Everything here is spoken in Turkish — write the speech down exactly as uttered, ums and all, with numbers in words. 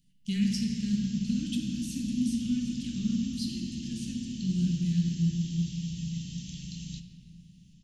Gerçekten o kadar çok kasetimiz vardı ki abim sürekli kaset alırdı yani.